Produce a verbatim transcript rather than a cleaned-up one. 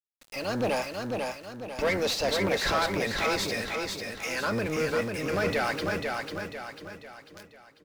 And I'm gonna, and I'm gonna, and I'm gonna bring this text. I'm gonna copy and paste it, paste it, and I'm gonna move it into my document, document, document, document, document.